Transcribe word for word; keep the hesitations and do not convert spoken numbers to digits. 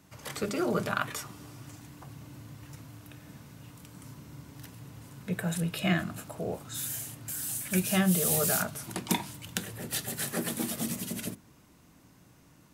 to deal with that. Because we can, of course. We can deal with that.